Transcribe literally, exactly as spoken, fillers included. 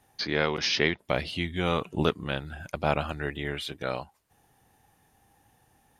Anorexia was shaped by Hugo Lippmann about a hundred years ago.